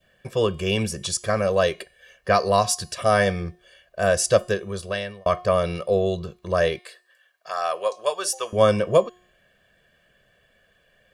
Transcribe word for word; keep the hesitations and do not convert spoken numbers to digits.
full of games that just kind of like got lost to time, uh, stuff that was landlocked on old, like, uh, what, what was the one, what was